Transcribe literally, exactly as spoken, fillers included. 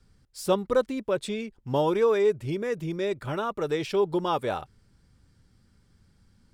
સંપ્રતિ પછી, મૌર્યોએ ધીમે ધીમે ઘણા પ્રદેશો ગુમાવ્યા.